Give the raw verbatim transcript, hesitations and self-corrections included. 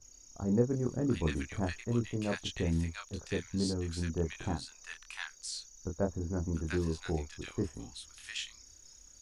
I never knew anybody catch anything up to ten except minnows and dead cats. But that has nothing to do, of course, with fishing.